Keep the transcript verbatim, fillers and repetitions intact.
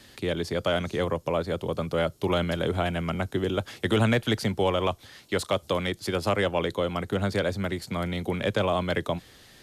kielisiä tai ainakin eurooppalaisia tuotantoja tulee meille yhä enemmän näkyvillä. Ja kyllähän Netflixin puolella, jos katsoo niitä, sitä sarjavalikoimaa, niin kyllähän siellä esimerkiksi noin niin kuin Etelä-Amerikan